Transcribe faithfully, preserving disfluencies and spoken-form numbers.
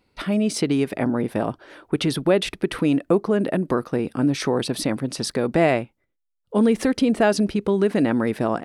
tiny city of Emeryville, which is wedged between Oakland and Berkeley on the shores of San Francisco Bay. Only thirteen thousand people live in Emeryville,